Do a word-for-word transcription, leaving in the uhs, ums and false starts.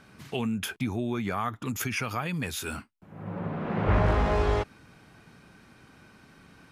und die hohe Jagd- und Fischereimesse.